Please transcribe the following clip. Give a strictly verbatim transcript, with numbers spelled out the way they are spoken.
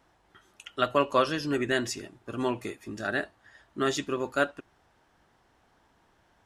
La qual cosa és una evidència, per molt que, fins ara, no hagi provocat preocupació.